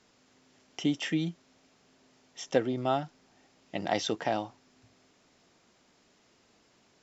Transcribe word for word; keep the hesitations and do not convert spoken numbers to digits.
T three Sterimar and Isocal